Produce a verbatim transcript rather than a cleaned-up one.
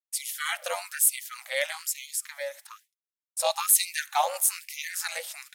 die Förderung des Evangeliums ausgewählt hat, sodass in der ganzen kirchlichen